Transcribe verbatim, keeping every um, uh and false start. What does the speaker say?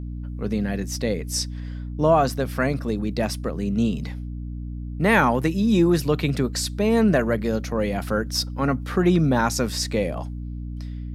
or the United States. Laws that, frankly, we desperately need. Now, the E U is looking to expand their regulatory efforts on a pretty massive scale.